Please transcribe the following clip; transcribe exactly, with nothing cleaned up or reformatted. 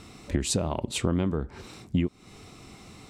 yourselves. Remember, you